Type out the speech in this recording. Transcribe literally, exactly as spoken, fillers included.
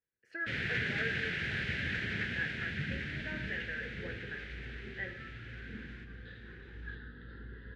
Sir, a large that our thinking about gender is one dimensional, and